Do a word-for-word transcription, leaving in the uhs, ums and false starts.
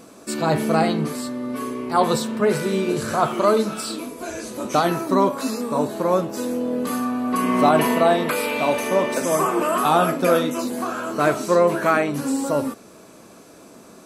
Sky Friends, Elvis Presley, Sky Friends, Don Frogs, Dal Front, Sky Friends, Dal Frogs, Android, Dal Front kinds of